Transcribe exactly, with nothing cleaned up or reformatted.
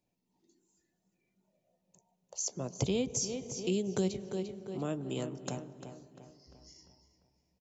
смотреть игорь маменко